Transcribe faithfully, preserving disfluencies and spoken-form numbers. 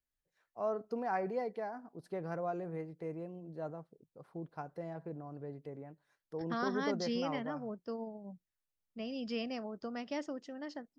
और तुम्हें आइडिया है क्या, उसके घर वाले वेजिटेरियन ज्यादा फूड खाते हैं या फिर नॉन वेजिटेरियन? तो हाँ उनको भी हाँ, तो देखना जैन है ना होगा। वो तो। नहीं नहीं, जैन है वो तो। मैं क्या सोच रही हूँ ना,